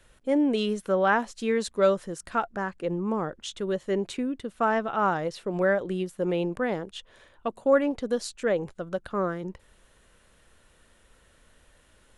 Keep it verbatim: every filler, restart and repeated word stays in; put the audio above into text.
In these, the last year's growth is cut back in March to within two to five eyes from where it leaves the main branch, according to the strength of the kind.